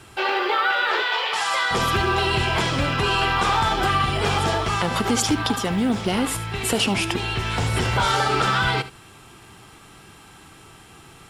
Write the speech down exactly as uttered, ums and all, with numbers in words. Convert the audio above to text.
Un protège-slip qui tient mieux en place, ça change tout.